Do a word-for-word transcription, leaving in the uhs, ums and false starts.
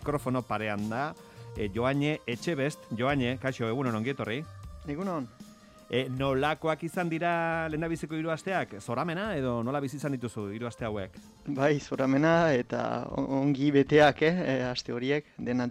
mikrofono parean da, e, Joane Etxebest. Joane, kaixo, egunon ongietorri. Egunon. E, nolakoak izan dira lehendabiziko hiru asteak? Zoramena edo nola bizi izan dituzu hiru aste hauek? Bai, zoramena eta ongi beteak, eh, aste horiek, dena